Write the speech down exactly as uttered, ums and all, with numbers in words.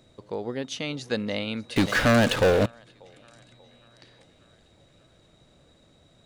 We're going to change the name to current hole.